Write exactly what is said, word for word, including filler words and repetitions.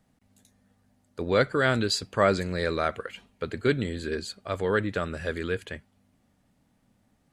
The workaround is surprisingly elaborate, but the good news is I've already done the heavy lifting.